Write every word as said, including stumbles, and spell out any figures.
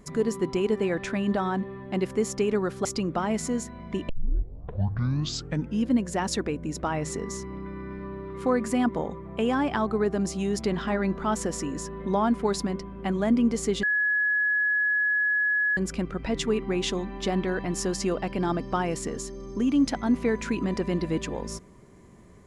as good as the data they are trained on, and if this data reflecting biases, the produce and even exacerbate these biases. For example, A I algorithms used in hiring processes, law enforcement, and lending decisions can perpetuate racial, gender, and socioeconomic biases, leading to unfair treatment of individuals.